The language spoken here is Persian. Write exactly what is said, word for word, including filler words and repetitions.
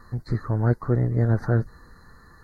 که کمک کنید یه نفر